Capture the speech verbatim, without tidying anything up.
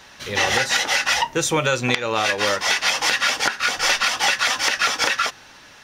You know, this, this one doesn't need a lot of work.